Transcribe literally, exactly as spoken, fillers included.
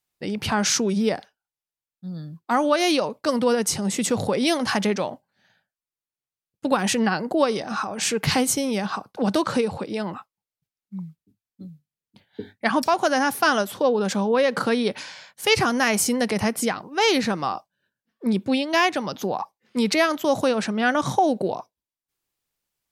的一片树叶，嗯，而我也有更多的情绪去回应他这种，不管是难过也好，是开心也好，我都可以回应了。嗯嗯，然后包括在他犯了错误的时候，我也可以非常耐心的给他讲为什么你不应该这么做，你这样做会有什么样的后果。